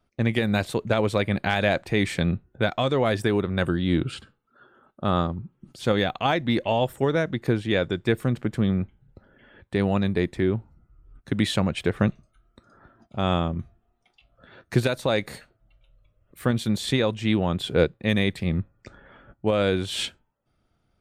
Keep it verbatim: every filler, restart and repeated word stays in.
And again, that's that was like an adaptation that otherwise they would have never used. Um, so yeah, I'd be all for that because yeah, the difference between day one and day two could be so much different. Um, because that's like, for instance, C L G once at N A team was